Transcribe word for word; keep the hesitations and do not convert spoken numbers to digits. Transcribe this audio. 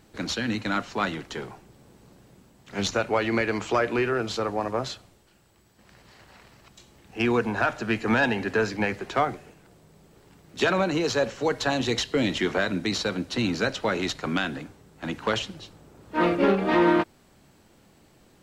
concerned, he can outfly you two. Is that why you made him flight leader instead of one of us? He wouldn't have to be commanding to designate the target. Gentlemen, he has had four times the experience you've had in B seventeens. That's why he's commanding. Any questions?